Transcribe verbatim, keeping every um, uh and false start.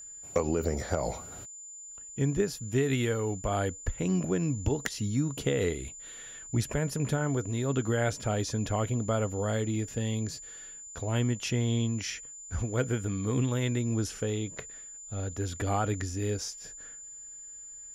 a living hell. In this video by Penguin Books U K, we spent some time with Neil deGrasse Tyson talking about a variety of things: climate change, whether the moon landing was fake, uh, does God exist?